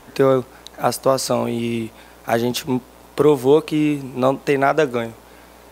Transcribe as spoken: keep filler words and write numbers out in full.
Deu a situação e a gente provou que não tem nada ganho.